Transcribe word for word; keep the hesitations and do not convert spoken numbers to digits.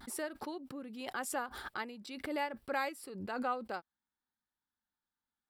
थंयसर खूब भुरगीं आसा आनी जिखल्यार प्रायज सुद्दां गावता.